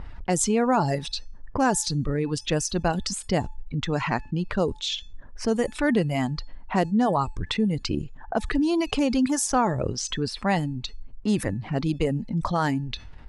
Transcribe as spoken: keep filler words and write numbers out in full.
As he arrived, Glastonbury was just about to step into a hackney coach, so that Ferdinand had no opportunity of communicating his sorrows to his friend, even had he been inclined.